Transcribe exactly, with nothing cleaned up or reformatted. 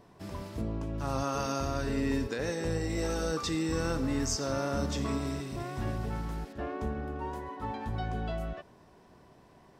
A ideia de amizade